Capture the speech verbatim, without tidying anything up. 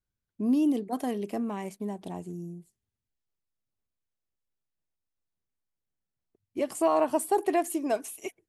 مين البطل اللي كان مع ياسمين عبد العزيز؟ يا خسارة، خسرت نفسي بنفسي.